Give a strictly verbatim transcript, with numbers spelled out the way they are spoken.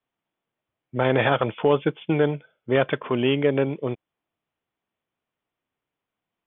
Meine Herren Vorsitzenden, werte Kolleginnen und